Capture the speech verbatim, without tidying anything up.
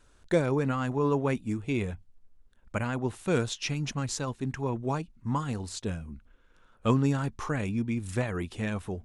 Go, and I will await you here. But I will first change myself into a white milestone. Only I pray you be very careful.